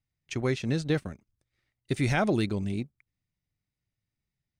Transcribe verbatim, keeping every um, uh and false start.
situation is different. If you have a legal need,